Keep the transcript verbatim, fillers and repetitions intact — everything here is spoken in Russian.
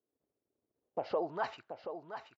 Пошел нафиг, пошел нафиг.